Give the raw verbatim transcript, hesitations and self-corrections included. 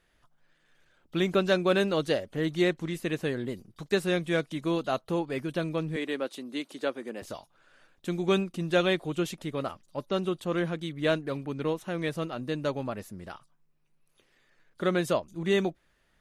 블링컨 장관은 어제 벨기에 브뤼셀에서 열린 북대서양조약기구 나토 외교장관 회의를 마친 뒤 기자회견에서 중국은 긴장을 고조시키거나 어떤 조처를 하기 위한 명분으로 사용해선 안 된다고 말했습니다. 그러면서 우리의 목